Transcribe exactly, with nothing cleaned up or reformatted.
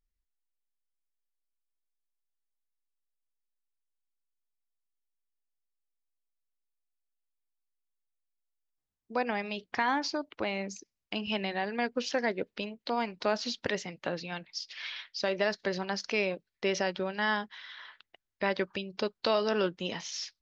Bueno, en mi caso, pues en general me gusta gallo pinto en todas sus presentaciones. Soy de las personas que desayuna gallo pinto todos los días.